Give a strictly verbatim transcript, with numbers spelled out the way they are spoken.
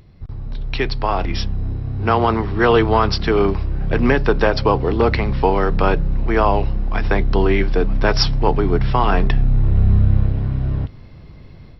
Kids' bodies. No one really wants to admit that that's what we're looking for, but we all, I think, believe that that's what we would find.